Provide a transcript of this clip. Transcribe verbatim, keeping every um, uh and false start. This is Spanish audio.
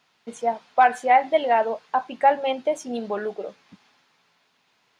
Inflorescencia parcial delgado apicalmente sin involucro.